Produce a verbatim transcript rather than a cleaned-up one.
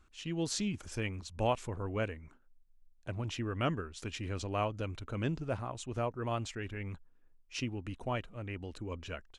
She will see the things bought for her wedding, and when she remembers that she has allowed them to come into the house without remonstrating, she will be quite unable to object.